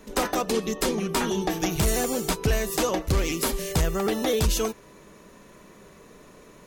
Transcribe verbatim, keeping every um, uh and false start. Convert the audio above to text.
Talk about the thing you do. The heaven declares your praise. Every nation